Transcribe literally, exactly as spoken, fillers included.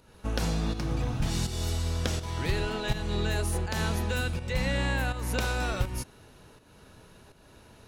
Relentless as the desert.